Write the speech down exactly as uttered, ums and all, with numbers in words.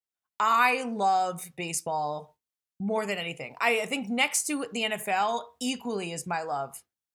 I love baseball more than anything. I, I think next to the N F L, equally is my love